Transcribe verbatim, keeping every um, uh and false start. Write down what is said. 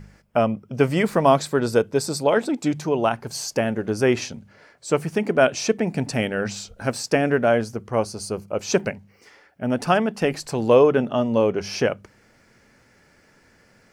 Um, the view from Oxford is that this is largely due to a lack of standardization. So if you think about shipping containers, have standardized the process of, of shipping. And the time it takes to load and unload a ship